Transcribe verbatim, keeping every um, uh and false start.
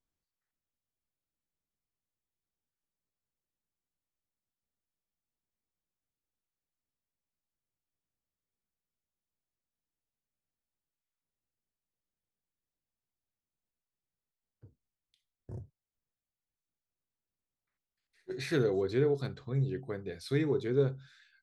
是的，我觉得我很同意你这个观点，所以我觉得，